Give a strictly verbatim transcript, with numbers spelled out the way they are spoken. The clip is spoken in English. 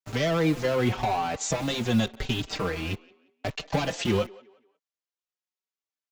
very, very high, some even at P three, quite a few at